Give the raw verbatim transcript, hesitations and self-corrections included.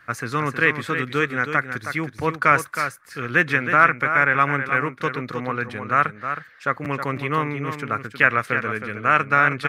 La sezonul trei, episodul doi din Atac Târziu, podcast legendar pe care l-am întrerupt tot într-un mod legendar și acum îl continuăm, nu știu dacă chiar la fel de legendar, dar